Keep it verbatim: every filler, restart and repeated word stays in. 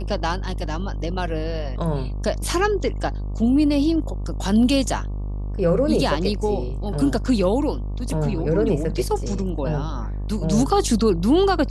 그러니까 난, 아니, 그러니까 나, 내 말은, 어. 그러니까 사람들, 그러니까 국민의힘 그 관계자. 그 여론이 이게 있었겠지. 아니고, 어, 그러니까 어. 그 여론, 도대체 어, 그 여론이, 여론이 어디서 부른 거야? 어. 누, 어. 누가 주도, 누군가가